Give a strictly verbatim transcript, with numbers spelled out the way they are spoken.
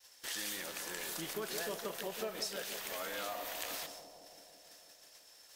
Činioci. I ko će to to popravi sve? Pa ja.